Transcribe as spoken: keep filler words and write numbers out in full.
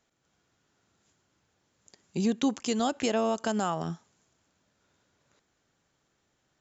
ютуб кино первого канала